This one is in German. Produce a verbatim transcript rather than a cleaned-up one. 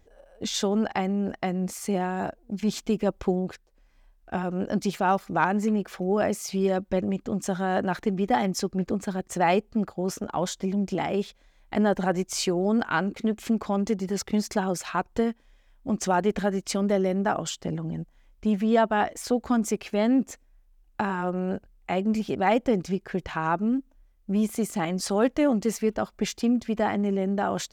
schon ein, ein sehr wichtiger Punkt. Ähm, und ich war auch wahnsinnig froh, als wir bei, mit unserer, nach dem Wiedereinzug mit unserer zweiten großen Ausstellung gleich einer Tradition anknüpfen konnte, die das Künstlerhaus hatte, und zwar die Tradition der Länderausstellungen, die wir aber so konsequent ähm, eigentlich weiterentwickelt haben, wie sie sein sollte. Und es wird auch bestimmt wieder eine Länderausstellung